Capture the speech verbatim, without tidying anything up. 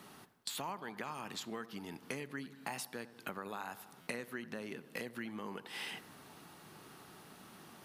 Sovereign God is working in every aspect of our life, every day of every moment.